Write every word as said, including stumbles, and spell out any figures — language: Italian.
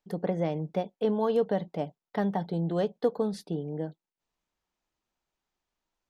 presente e Muoio per te, cantato in duetto con Sting.